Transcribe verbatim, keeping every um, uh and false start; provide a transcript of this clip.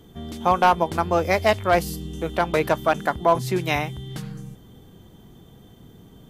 Honda một năm mươi ét ét Race được trang bị cặp vành carbon siêu nhẹ.